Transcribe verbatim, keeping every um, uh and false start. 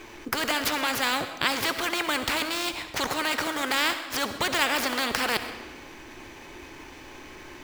गोदान समाजाव आइजोफोरनि मोनथायनि खुरख'नायखौ नुना जोबोद रागा जोंनो ओंखारो।